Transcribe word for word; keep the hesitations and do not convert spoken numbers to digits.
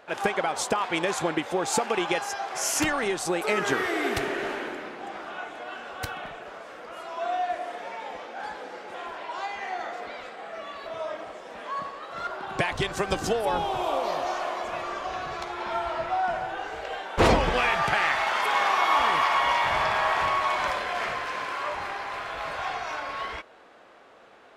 To think about stopping this one before somebody gets seriously injured. Back in from the floor. Boom, impact.